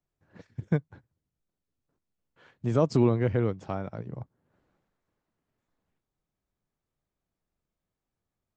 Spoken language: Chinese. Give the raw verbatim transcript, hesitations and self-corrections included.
你知道竹轮跟黑轮差在哪里吗？